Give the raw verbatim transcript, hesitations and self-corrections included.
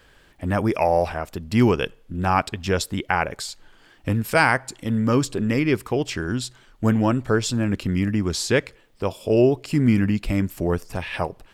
and that we all have to deal with it, not just the addicts. In fact, in most native cultures, when one person in a community was sick, the whole community came forth to help.